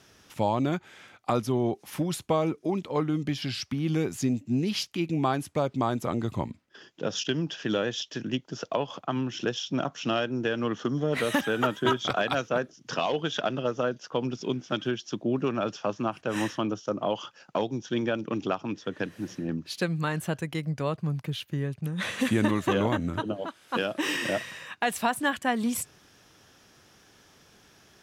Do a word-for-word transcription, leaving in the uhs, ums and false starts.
vorne. Also Fußball und Olympische Spiele sind nicht gegen Mainz bleibt Mainz angekommen. Das stimmt. Vielleicht liegt es auch am schlechten Abschneiden der null fünfer. Das wäre natürlich einerseits traurig, andererseits kommt es uns natürlich zugute. Und als Fasnachter muss man das dann auch augenzwinkernd und lachend zur Kenntnis nehmen. Stimmt, Mainz hatte gegen Dortmund gespielt, ne? vier null verloren, ja, ne? Genau. Ja, ja. Als Fasnachter liest